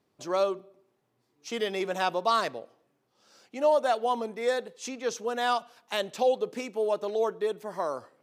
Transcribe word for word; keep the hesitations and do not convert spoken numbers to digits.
Road. She didn't even have a Bible. You know what that woman did? She just went out and told the people what the Lord did for her.